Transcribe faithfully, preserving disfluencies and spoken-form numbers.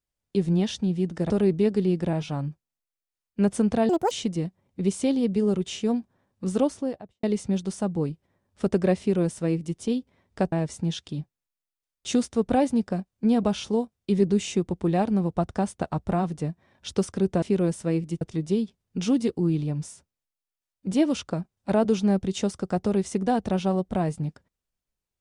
и внешний вид города, которые бегали и горожан. На центральной площади веселье било ручьем, взрослые общались между собой, фотографируя своих детей, катая в снежки. Чувство праздника не обошло и ведущую популярного подкаста о правде, что скрыто фотографируя своих детей от людей, Джуди Уильямс. Девушка, радужная прическа которой всегда отражала праздник,